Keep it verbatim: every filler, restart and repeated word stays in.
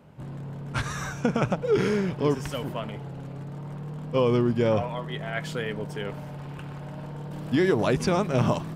This is so funny. Oh, there we go. How are we actually able to? You got your lights on? Oh.